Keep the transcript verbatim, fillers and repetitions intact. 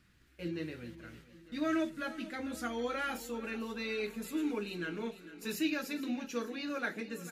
el Nene Beltrán. Y bueno, platicamos ahora sobre lo de Jesús Molina, ¿no? Se sigue haciendo mucho ruido, la gente se